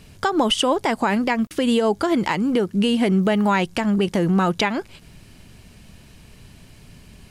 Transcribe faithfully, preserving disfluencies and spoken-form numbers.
Có một số tài khoản đăng video có hình ảnh được ghi hình bên ngoài căn biệt thự màu trắng.